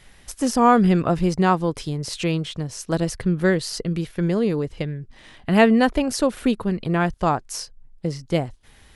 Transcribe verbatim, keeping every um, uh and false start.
Let's disarm him of his novelty and strangeness. Let us converse and be familiar with him, and have nothing so frequent in our thoughts as death.